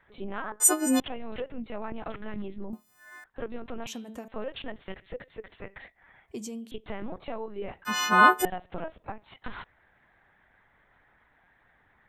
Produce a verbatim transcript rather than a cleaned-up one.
Cina oznaczają rytm działania organizmu. Robią to nasze metaforyczne cyk, cyk, cyk, cyk. I dzięki temu ciało wie, aha, teraz pora spać. Ach.